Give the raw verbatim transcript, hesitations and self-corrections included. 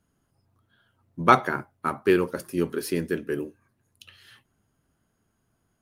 vaca a Pedro Castillo, presidente del Perú.